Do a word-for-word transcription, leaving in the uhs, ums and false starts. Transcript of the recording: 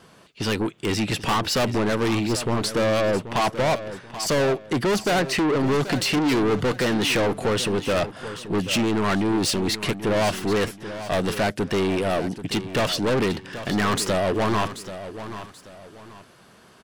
He's like, is he just pops up whenever he just wants to pop up. So it goes back to, and we'll continue, we'll bookend the show, of course, with uh, with G N R News, and we kicked it off with uh, the fact that they, uh, Duff's Loaded announced a one-off